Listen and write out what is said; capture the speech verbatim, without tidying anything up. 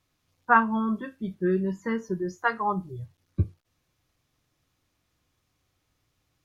Parents depuis peu ne cessent de s'agrandir.